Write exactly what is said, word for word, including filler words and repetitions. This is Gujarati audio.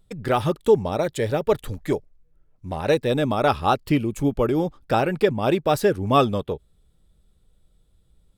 એક ગ્રાહક તો મારા ચહેરા પર થૂંક્યો. મારે તેને મારા હાથથી લૂછવું પડ્યું કારણ કે મારી પાસે રૂમાલ નહોતો.